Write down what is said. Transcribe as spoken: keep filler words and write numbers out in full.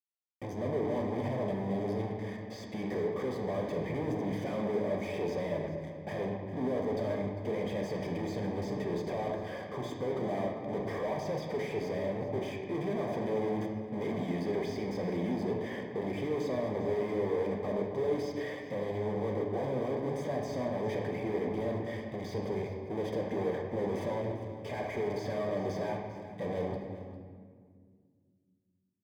Number one, we have an amazing speaker, Chris Martin. He is the founder of Shazam. I had a wonderful time getting a chance to introduce him and listen to his talk, who spoke about the process for Shazam, which, if you're not familiar, maybe use it or seen somebody use it, but you hear a song on the radio or in a public place, and then you wonder, well, what's that song? I wish I could hear it again. And you simply lift up your mobile phone, capture the sound on this app, and then